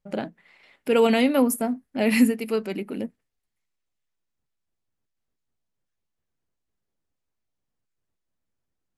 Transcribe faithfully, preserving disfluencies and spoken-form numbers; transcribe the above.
otra. Pero bueno, a mí me gusta ver ese tipo de películas.